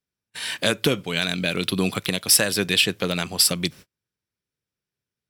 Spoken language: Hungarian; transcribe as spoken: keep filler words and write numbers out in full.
Több olyan emberről tudunk, akinek a szerződését például nem hosszabbít